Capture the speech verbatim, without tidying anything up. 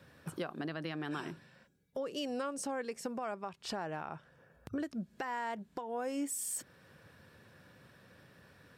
Ja, men det var det jag menar. Och innan så har det liksom bara varit så här, lite bad boys.